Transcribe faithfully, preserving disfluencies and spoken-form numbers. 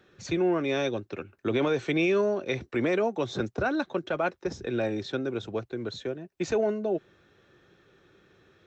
sin una unidad de control. Lo que hemos definido es, primero, concentrar las contrapartes en la edición de presupuesto de inversiones y segundo,